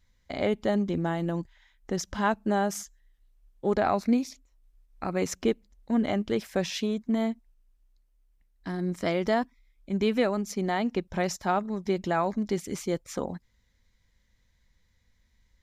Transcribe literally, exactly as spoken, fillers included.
Eltern, die Meinung des Partners oder auch nicht. Aber es gibt unendlich verschiedene ähm, Felder, in die wir uns hineingepresst haben und wir glauben, das ist jetzt so.